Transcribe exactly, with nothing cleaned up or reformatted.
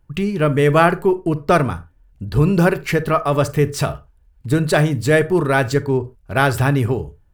T र मेवाडको उत्तरमा धुन्धर क्षेत्र अवस्थित छ, जुन चाहिँ जयपुर राज्यको राजधानी हो।